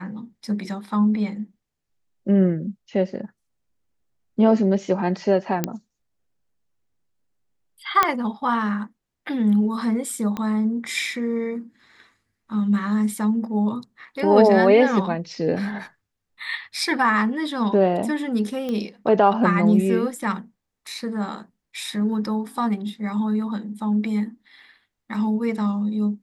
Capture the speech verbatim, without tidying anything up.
了，就比较方便。嗯，确实。你有什么喜欢吃的菜吗？菜的话，嗯，我很喜欢吃，嗯、麻辣香锅，因为我觉哦，得我也喜那种欢吃，是吧？那种对，就是你可以味道很把你所有浓郁。想吃的食物都放进去，然后又很方便，然后味道又